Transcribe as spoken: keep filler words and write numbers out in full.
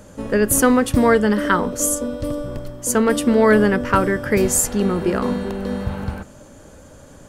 that it's so much more than a house, so much more than a powder-crazed ski-mobile.